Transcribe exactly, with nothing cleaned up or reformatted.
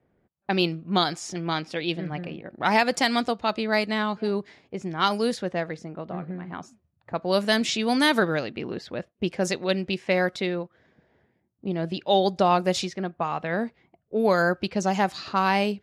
I mean, months and months, or even mm-hmm. like a year. I have a ten-month-old puppy right now who is not loose with every single dog mm-hmm. in my house. A couple of them she will never really be loose with, because it wouldn't be fair to, you know, the old dog that she's going to bother, or because I have high